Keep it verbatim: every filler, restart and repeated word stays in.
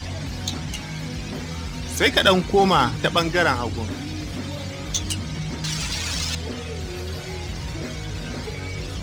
sai ka ɗan koma ta ɓangaren hagu.